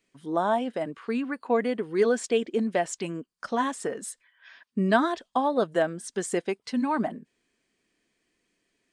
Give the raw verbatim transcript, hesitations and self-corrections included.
live and pre-recorded real estate investing classes, not all of them specific to Norman.